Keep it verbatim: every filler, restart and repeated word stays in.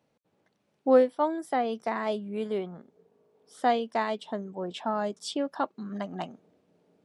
滙豐世界羽聯世界巡迴賽超級五零零